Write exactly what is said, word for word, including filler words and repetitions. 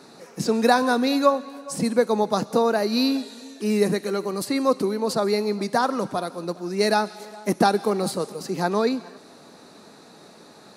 Es un gran amigo, sirve como pastor allí y desde que lo conocimos tuvimos a bien invitarlos para cuando pudiera estar con nosotros. Y Hanoi